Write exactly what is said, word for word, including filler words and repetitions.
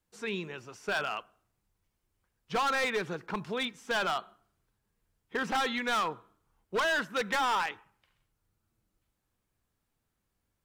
scene is a setup. John eight is a complete setup. Here's how you know. Where's the guy?